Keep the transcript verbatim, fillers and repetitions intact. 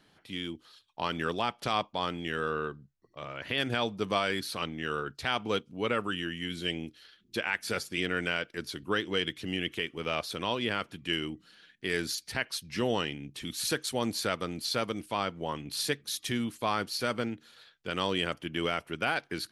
you on your laptop, on your uh, handheld device, on your tablet, whatever you're using to access the internet. It's a great way to communicate with us. And all you have to do is text join to six one seven, seven five one, six two five seven. Then all you have to do after that is